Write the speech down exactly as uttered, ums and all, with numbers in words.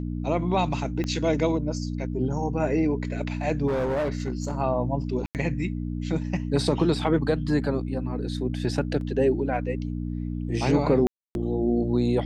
انا بقى ما حبيتش بقى جو الناس كانت اللي هو بقى ايه واكتئاب حاد وواقف في الساحه مالطو والحاجات دي. لسه كل اصحابي بجد كانوا يا نهار اسود في سته ابتدائي واولى اعدادي الجوكر أيوة. ويحط